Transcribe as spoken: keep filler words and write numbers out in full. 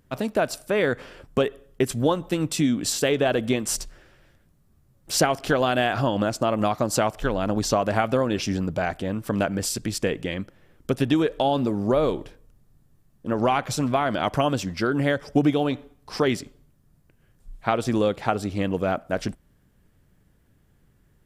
I think that's fair, but it's one thing to say that against South Carolina at home. That's not a knock on South Carolina. We saw they have their own issues in the back end from that Mississippi State game. But to do it on the road in a raucous environment, I promise you, Jordan-Hare will be going crazy. How does he look? How does he handle that? That should